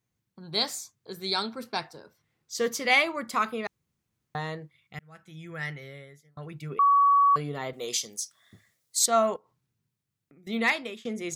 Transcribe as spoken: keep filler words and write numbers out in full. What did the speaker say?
And this is The Young Perspective. So today we're talking about the U N and what the U N is and what we do in the United Nations. So the United Nations is